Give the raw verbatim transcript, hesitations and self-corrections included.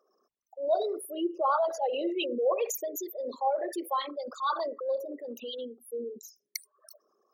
Gluten-free products are usually more expensive and harder to find than common gluten-containing foods.